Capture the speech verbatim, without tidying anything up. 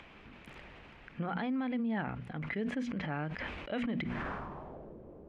Nur einmal im Jahr, am kürzesten Tag, öffnet die